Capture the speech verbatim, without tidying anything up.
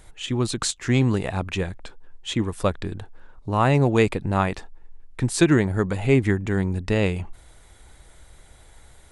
She was extremely abject, she reflected, lying awake at night, considering her behavior during the day.